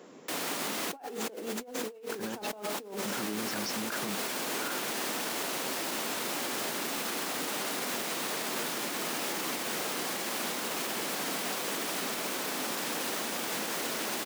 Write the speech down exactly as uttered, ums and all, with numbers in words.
What is the easiest way to chapel to? 可以影响深刻。